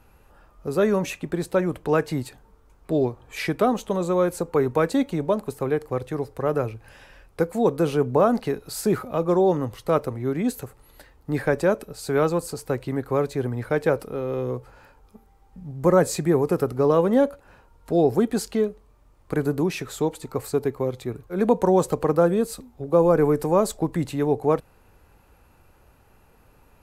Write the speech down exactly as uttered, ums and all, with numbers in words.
Заемщики перестают платить по счетам, что называется, по ипотеке, и банк выставляет квартиру в продаже. Так вот, даже банки с их огромным штатом юристов не хотят связываться с такими квартирами, не хотят э, брать себе вот этот головняк по выписке предыдущих собственников с этой квартиры. Либо просто продавец уговаривает вас купить его квартиру.